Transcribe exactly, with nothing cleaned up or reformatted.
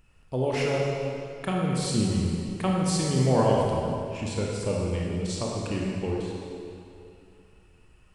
"Hello, Chef. Come and see me. Come and see me more often," she said suddenly in a supplicating voice.